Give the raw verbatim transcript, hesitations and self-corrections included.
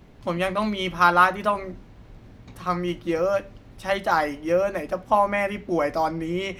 ผมยังต้องมีภาระที่ต้องทำอีกเยอะใช้จ่ายเยอะไหนจะพ่อแม่ที่ป่วยตอนนี้